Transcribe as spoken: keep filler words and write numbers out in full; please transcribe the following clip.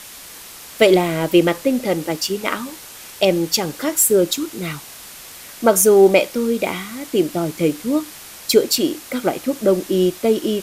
Vậy là về mặt tinh thần và trí não, em chẳng khác xưa chút nào. Mặc dù mẹ tôi đã tìm tòi thầy thuốc, chữa trị các loại thuốc đông y, tây y